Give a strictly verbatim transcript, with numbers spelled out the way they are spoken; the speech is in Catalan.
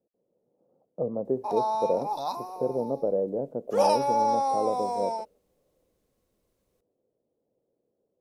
El mateix vespre, observa una parella que coneix en una sala de jocs.